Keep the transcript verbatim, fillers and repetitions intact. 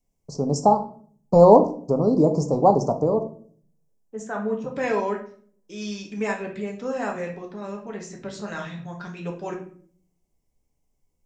La situación está peor, yo no diría que está igual, está peor. Está mucho peor y me arrepiento de haber votado por este personaje, Juan Camilo,